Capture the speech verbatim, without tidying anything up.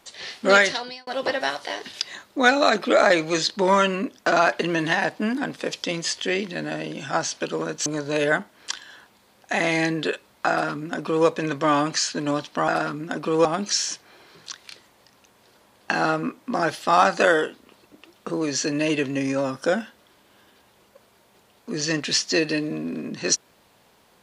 Can right. you tell me a little bit about that? Well, I, grew, I was born uh, in Manhattan on fifteenth street in a hospital that's there. And um, I grew up in the Bronx, the North Bronx. Um, I grew up in the Bronx. Um, my father, who was a native New Yorker, was interested in his